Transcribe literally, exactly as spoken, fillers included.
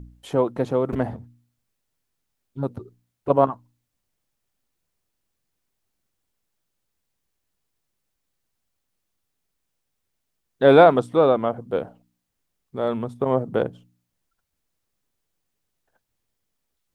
شو... كشاورما. مط- طبعا. لا لا، مسلوقة لا ما بحبهاش. لا المسلوقة ما بحبهاش.